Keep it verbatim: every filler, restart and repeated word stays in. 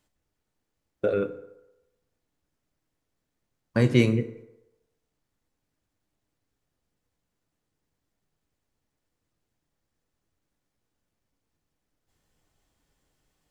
เออไม่จริง